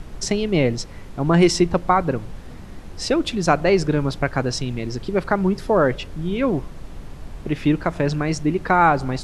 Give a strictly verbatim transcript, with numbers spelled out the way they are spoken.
cem mililitros. É uma receita padrão. Se eu utilizar dez gramas para cada cem mililitros aqui, vai ficar muito forte. E eu prefiro cafés mais delicados, mais